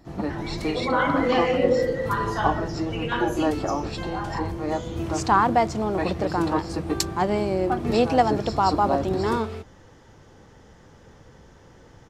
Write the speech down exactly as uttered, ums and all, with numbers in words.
Star பேட்ச்னு ஒன்று கொடுத்துருக்காங்க. அது வீட்டில் வந்துட்டு பாப்பா பார்த்தீங்கன்னா